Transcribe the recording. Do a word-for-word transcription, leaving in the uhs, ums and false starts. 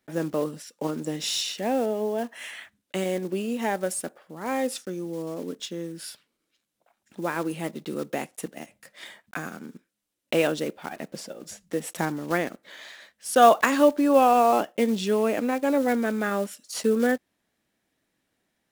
them both on the show. And we have a surprise for you all, which is why we had to do a back-to-back um, A L J Pod episodes this time around. So I hope you all enjoy. I'm not going to run my mouth too much.